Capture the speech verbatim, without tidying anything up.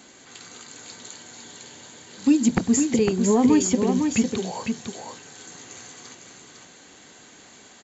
Выйди побыстрее, не ломайся, блин, петух.